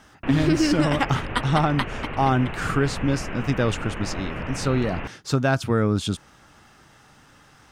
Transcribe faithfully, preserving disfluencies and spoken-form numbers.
And so on on Christmas, I think that was Christmas Eve. And so, yeah, so that's where it was just